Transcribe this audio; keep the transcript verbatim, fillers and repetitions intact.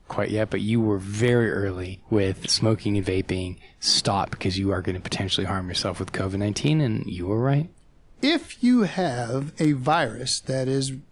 quite yet, but you were very early with smoking and vaping. Stop, because you are going to potentially harm yourself with COVID nineteen, and you were right. If you have a virus that is